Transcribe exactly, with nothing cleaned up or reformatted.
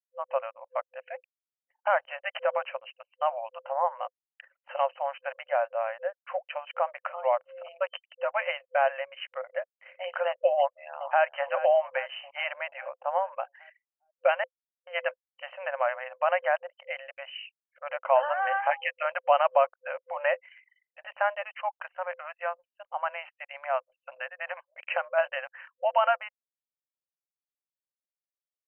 not alıyordu ufak tefek. Herkes de kitaba çalıştı. Sınav oldu, tamam mı? Sınav sonuçları bir geldi aile. Çok çalışkan bir kız vardı. Sınıfta kitabı ezberlemiş böyle. Kız on, herkese on beş, yirmi diyor, tamam mı? Ben de yedim. Kesin dedim ayva yedim. Bana geldi ki elli beş. Şöyle kaldım ve herkes döndü bana baktı. Bu ne? Dedi sen dedi çok kısa ve öz yazmışsın ama ne istediğimi yazmışsın dedi. Dedim mükemmel dedim. O bana bir